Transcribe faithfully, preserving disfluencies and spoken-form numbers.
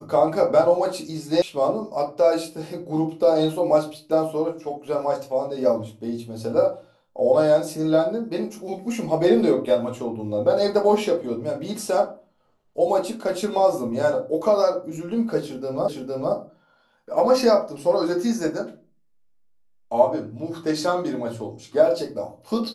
Kanka ben o maçı izleyip pişmanım. Hatta işte grupta en son maç bittikten sonra çok güzel maçtı falan diye yazmış Beyiç mesela. Ona yani sinirlendim. Benim çok unutmuşum. Haberim de yok yani maç olduğundan. Ben evde boş yapıyordum. Yani bilsem o maçı kaçırmazdım. Yani o kadar üzüldüm kaçırdığıma. kaçırdığıma. Ama şey yaptım. Sonra özeti izledim. Abi muhteşem bir maç olmuş. Gerçekten.